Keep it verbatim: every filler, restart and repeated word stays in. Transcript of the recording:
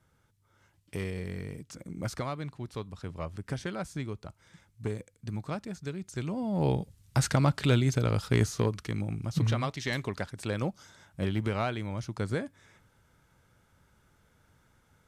הסכמה בין קבוצות בחברה, וקשה להשיג אותה. בדמוקרטיה הסדרית זה לא הסכמה כללית על ערכי יסוד, כמו מסוג שאמרתי שאין כל כך אצלנו, ליברלים או משהו כזה,